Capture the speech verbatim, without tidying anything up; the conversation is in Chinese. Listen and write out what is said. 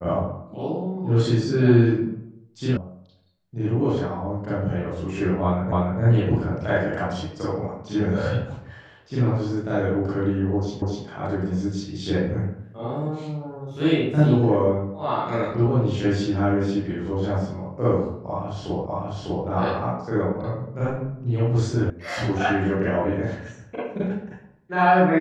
对吧？尤其是你如果想要跟朋友出去的话，那那你也不可能带着钢琴走嘛，基本上基本上就是带着乌克丽丽或其其他就已经是极限了。但如果如果你学其他乐器，比如说像什么二胡啊、唢啊、唢呐啊这种的，那你又不是出去就表演。